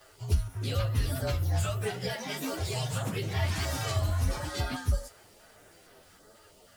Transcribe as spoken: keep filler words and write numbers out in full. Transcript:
Drop it like this, yeah, drop it like this.